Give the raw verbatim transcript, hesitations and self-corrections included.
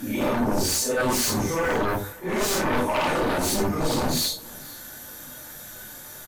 in self-control, is a violence in business.